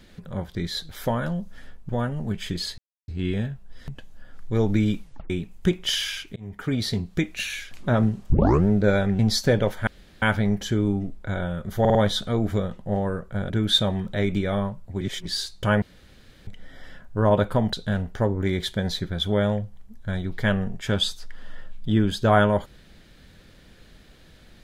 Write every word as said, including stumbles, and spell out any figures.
of this file. One, which is here, will be a pitch, increase in pitch, um, and um, instead of ha having to uh, voice over or uh, do some A D R, which is time rather complex and probably expensive as well, uh, you can just use dialogue